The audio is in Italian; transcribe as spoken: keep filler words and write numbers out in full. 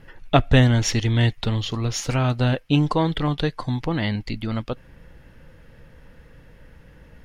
Appena si rimettono sulla strada incontrano tre componenti di una pattuglia.